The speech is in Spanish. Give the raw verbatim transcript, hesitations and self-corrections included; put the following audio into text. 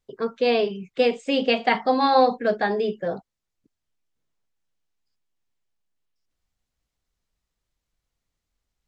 Ok, que sí, que estás como flotandito.